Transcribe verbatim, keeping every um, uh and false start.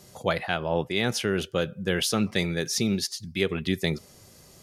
quite have all of the answers, but there's something that seems to be able to do things